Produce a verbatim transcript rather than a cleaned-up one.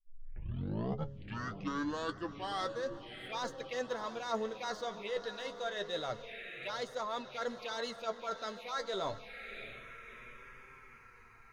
केलाक बाद स्वास्थ्य केंद्र हमरा हुनका सँ भेंट नहीं करे देलक, जाहि सँ हम कर्मचारी सब पर तमसा गेलहुँ।